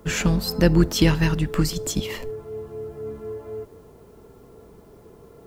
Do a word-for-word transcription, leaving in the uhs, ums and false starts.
chance d'aboutir vers du positif.